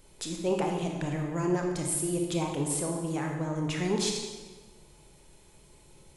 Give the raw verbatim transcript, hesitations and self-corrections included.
Do you think I had better run up to see if Jack and Sylvia are well entrenched?